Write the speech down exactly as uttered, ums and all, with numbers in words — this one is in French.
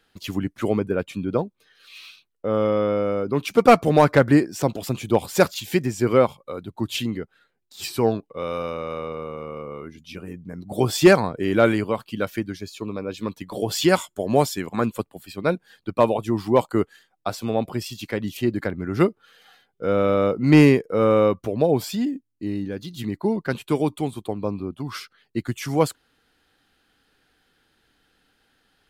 qui voulait plus remettre de la thune dedans. Euh, donc tu peux pas pour moi accabler cent pour cent Tudor. Certes, il fait des erreurs euh, de coaching qui sont, euh, je dirais même grossières. Et là, l'erreur qu'il a fait de gestion de management est grossière. Pour moi, c'est vraiment une faute professionnelle de pas avoir dit aux joueurs que à ce moment précis, tu es qualifié de calmer le jeu. Euh, mais euh, pour moi aussi, et il a dit, Djiméco, quand tu te retournes sur ton banc de touche et que tu vois ce